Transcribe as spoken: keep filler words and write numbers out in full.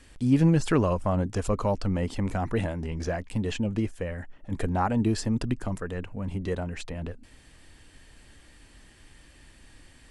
Even Mister Lowe found it difficult to make him comprehend the exact condition of the affair, and could not induce him to be comforted when he did understand it.